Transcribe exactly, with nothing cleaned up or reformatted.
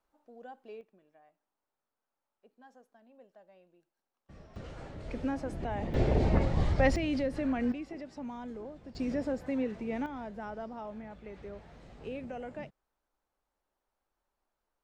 पूरा प्लेट मिल रहा है, इतना सस्ता नहीं मिलता कहीं भी। कितना सस्ता है वैसे ही, जैसे मंडी से जब सामान लो तो चीज़ें सस्ती मिलती है ना, ज़्यादा भाव में आप लेते हो। एक डॉलर का